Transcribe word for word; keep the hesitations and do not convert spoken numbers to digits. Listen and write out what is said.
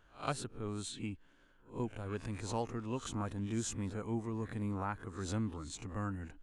I suppose he hoped I would think his altered looks might induce me to overlook any lack of resemblance to Bernard.